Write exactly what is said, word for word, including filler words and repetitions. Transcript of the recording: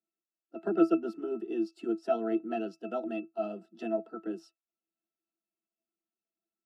The purpose of this move is to accelerate Meta's development of general-purpose